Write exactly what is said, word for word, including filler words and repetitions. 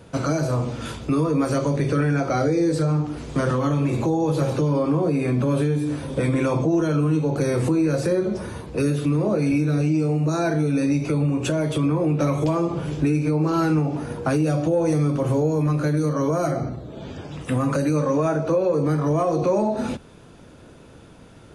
La casa, ¿no? Y me sacó pistola en la cabeza, me robaron mis cosas, todo, ¿no? Y entonces, en mi locura, lo único que fui a hacer es, ¿no? Ir ahí a un barrio y le dije a un muchacho, ¿no? Un tal Juan, le dije, oh, mano, ahí apóyame, por favor, me han querido robar. Me han querido robar todo, me han robado todo.